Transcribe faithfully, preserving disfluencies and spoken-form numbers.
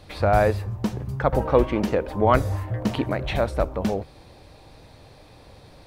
Size, a couple coaching tips. One, keep my chest up the whole